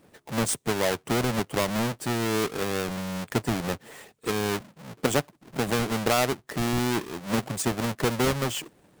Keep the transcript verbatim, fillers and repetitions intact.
Começo pela autora, naturalmente, uh, Catarina. Uh, para já, convém lembrar que não conhecia Bruno Candé, mas